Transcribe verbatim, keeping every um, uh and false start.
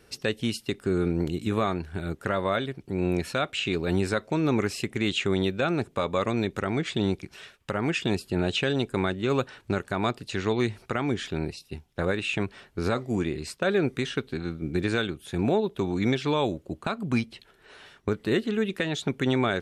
Статистик Иван Кроваль сообщил о незаконном рассекречивании данных по оборонной промышленности начальником отдела наркомата тяжелой промышленности товарищем Загурия. И Сталин пишет резолюцию Молотову и Межлауку. Как быть? Вот эти люди, конечно, понимают,